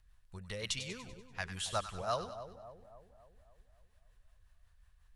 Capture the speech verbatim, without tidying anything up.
Good day to you. Have you slept well?